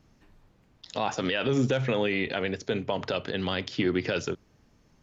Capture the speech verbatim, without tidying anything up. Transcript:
Awesome. Yeah, this is definitely, I mean, it's been bumped up in my queue because of